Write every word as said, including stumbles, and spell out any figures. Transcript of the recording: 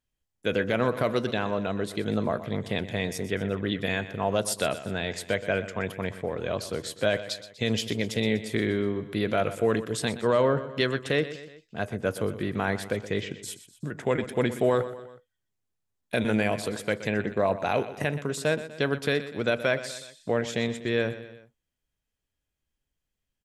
that they're going to recover the download numbers given the marketing campaigns and given the revamp and all that stuff, and they expect that in twenty twenty-four. They also expect Hinge to continue to be about a forty percent grower, give or take. I think that's what would be my expectations for twenty twenty-four. And then they also expect Tinder to grow about ten percent, give or take, with F X, foreign exchange via